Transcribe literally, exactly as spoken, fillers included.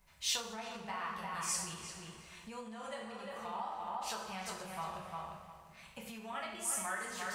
She'll write you back and be sweet. You'll know that when you call, she'll answer the phone. If you want to be smart as your